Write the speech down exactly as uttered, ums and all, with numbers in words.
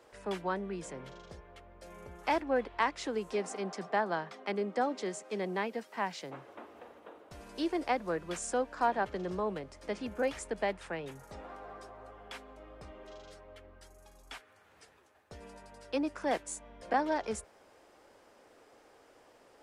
for one reason. Edward actually gives in to Bella and indulges in a night of passion. Even Edward was so caught up in the moment that he breaks the bed frame. In Eclipse, Bella is